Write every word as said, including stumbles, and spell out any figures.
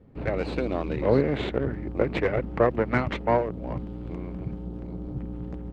Fairly soon on these. Oh, yes, sir. You betcha. I'd probably mount smaller than one.